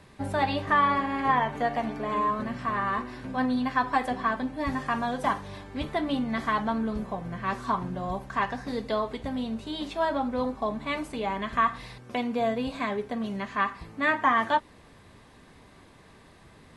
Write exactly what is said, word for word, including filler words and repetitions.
สวัสดีค่ะเจอกันอีกแล้วนะคะวันนี้นะคะพลอยจะพาเพื่อนๆนะคะมารู้จักวิตามินนะคะบำรุงผมนะคะของโดฟค่ะก็คือโดฟวิตามินที่ช่วยบำรุงผมแห้งเสียนะคะเป็นเดลี่แฮร์วิตามินนะคะหน้าตาก็